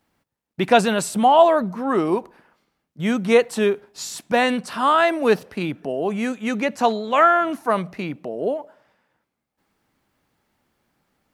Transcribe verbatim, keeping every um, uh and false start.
Because in a smaller group, you get to spend time with people. You, you get to learn from people.